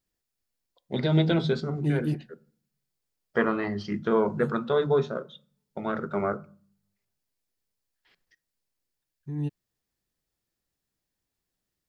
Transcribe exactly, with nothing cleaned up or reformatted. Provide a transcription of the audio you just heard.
Últimamente no estoy haciendo mucho Y, y ejercicio, pero necesito, de pronto hoy voy, ¿sabes? Como a retomar.